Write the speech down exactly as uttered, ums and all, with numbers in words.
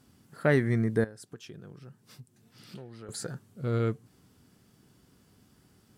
Хай він іде спочине вже. Ну, вже все. Е...